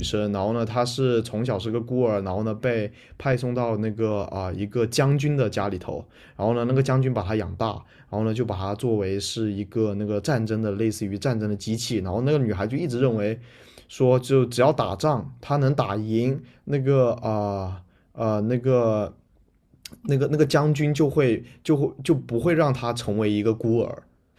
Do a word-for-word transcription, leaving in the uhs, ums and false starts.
生，然后呢，她是从小是个孤儿，然后呢被派送到那个啊、呃、一个将军的家里头，然后呢那个将军把她养大，然后呢就把她作为是一个那个战争的类似于战争的机器，然后那个女孩就一直认为说就只要打仗，她能打赢那个啊呃, 呃那个那个那个将军就会就会就不会让她成为一个孤儿。